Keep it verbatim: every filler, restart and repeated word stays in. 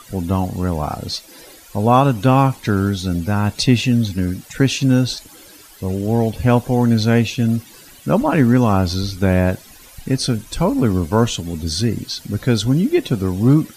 people don't realize. A lot of doctors and dietitians, nutritionists, the World Health Organization, nobody realizes that it's a totally reversible disease, because when you get to the root